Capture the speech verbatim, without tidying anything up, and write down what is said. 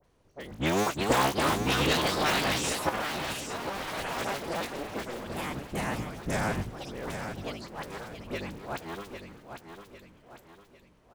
Getting what? Getting what? Getting what? Getting what?